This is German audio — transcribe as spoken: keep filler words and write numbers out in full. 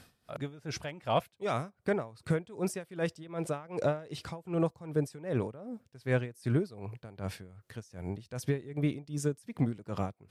gewisse Sprengkraft. Ja, genau. Es könnte uns ja vielleicht jemand sagen, äh, ich kaufe nur noch konventionell, oder? Das wäre jetzt die Lösung dann dafür, Christian. Nicht, dass wir irgendwie in diese Zwickmühle geraten.